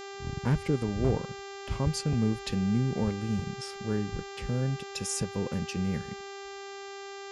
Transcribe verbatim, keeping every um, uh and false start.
After the war, Thompson moved to New Orleans, where he returned to civil engineering.